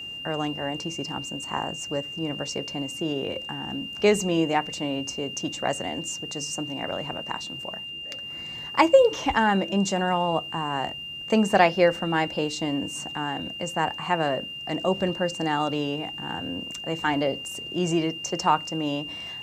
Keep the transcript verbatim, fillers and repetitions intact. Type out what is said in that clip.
Erlanger and T C Thompson's has with University of Tennessee um, gives me the opportunity to teach residents, which is something I really have a passion for. I think um, in general, uh, things that I hear from my patients um, is that I have a, an open personality. Um, they find it's easy to, to talk to me.